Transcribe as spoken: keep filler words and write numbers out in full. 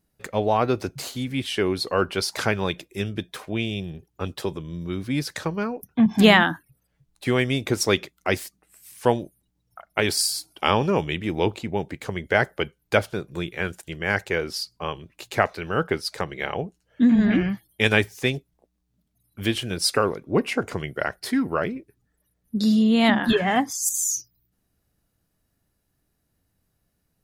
a lot of the T V shows are just kind of like in between until the movies come out. Mm-hmm. Yeah. Do you know what I mean? Because like I from I I don't know, maybe Loki won't be coming back, but definitely Anthony Mack as um, Captain America is coming out, mm-hmm. and I think Vision and Scarlet Witch are coming back too, right? Yeah. Yes.